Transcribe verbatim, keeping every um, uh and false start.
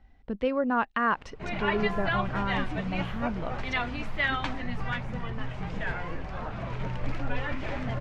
But they were not apt to Wait, believe their own eyes when they had looked. You know, he sells and his wife's the one that's the show.